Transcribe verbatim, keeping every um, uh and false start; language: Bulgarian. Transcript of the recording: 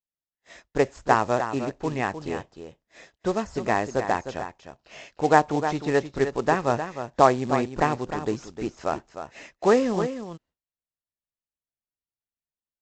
Представа или понятие. Това сега е задача. Когато учителят преподава, той има и правото да изпитва. Кое е